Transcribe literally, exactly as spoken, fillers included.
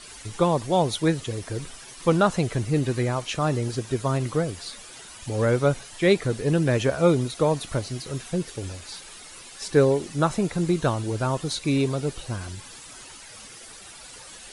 God was with Jacob, for nothing can hinder the outshinings of divine grace. Moreover, Jacob in a measure owns God's presence and faithfulness. Still, nothing can be done without a scheme and a plan.